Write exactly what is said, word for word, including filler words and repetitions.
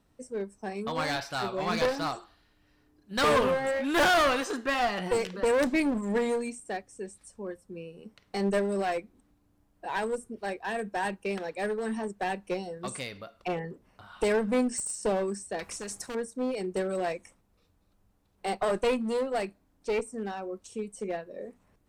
We're playing. Oh my gosh! Stop! Oh my gosh! Stop! No! Were, no! This is bad. This they, is bad. They were being really sexist towards me, and they were like, I was like, I had a bad game. Like everyone has bad games. Okay, but and uh, they were being so sexist towards me, and they were like, and oh, they knew like Jason and I were cute together,